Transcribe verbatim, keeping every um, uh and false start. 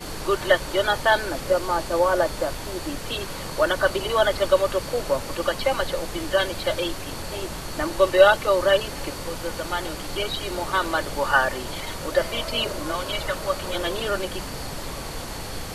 Goodluck Jonathan na chama tawala cha P D P wanakabiliwa na changamoto kubwa kutoka chama cha upinzani cha A P C na mgombea wake wa urais kiongozi wa zamani wa kijeshi Muhammad Buhari. Utafiti unaonyesha kuwa kinyang'anyiro ni